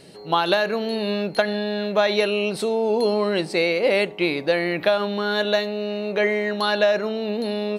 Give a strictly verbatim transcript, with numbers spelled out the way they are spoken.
மலரும் தன்வயல் சூழ் சேற்றிதழ் கமலங்கள் மலரும்